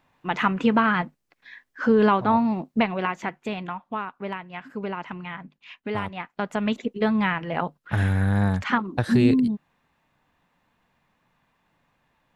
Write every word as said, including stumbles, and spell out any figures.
มาทำที่บ้าน คือเราต้อง ครับ แบ่งเวลาชัดเจนเนาะว่า เวลาเนี้ยคือเวลาทำงาน เวลคราับ เนี้ยเราจะไม่คิดเรื่องงานแล้ว อา ทก็ำ อืคือ ม